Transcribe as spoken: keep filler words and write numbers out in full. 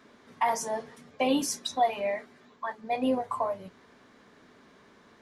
As a bass player on many recordings.